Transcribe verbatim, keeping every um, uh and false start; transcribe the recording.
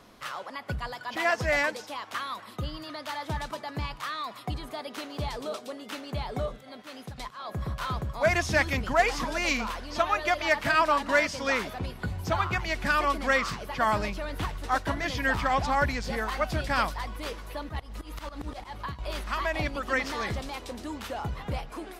She has hands. He ain't even gotta try to put the Mac on. He just gotta give me that look. When he give me that look, then the pennies coming off. Wait a second, Grace Lee. Someone give me a count on Grace Lee. Someone give me a count on Grace, Charlie. Our commissioner, Charles Hardy, is here. What's her count? How many for Grace Lee?